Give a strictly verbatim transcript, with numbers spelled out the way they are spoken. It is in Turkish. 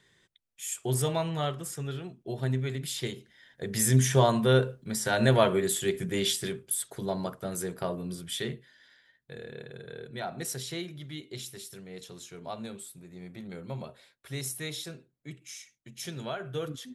Ş- O zamanlarda sanırım o hani böyle bir şey. E, Bizim şu anda mesela ne var böyle sürekli değiştirip kullanmaktan zevk aldığımız bir şey. Ee, Ya mesela şey gibi eşleştirmeye çalışıyorum. Anlıyor musun dediğimi bilmiyorum ama PlayStation üç üçün var, dört